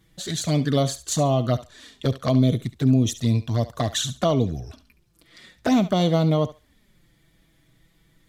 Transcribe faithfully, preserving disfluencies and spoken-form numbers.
islantilaiset saagat, jotka on merkitty muistiin tuhatkaksisataaluvulla. Tähän päivään ne ovat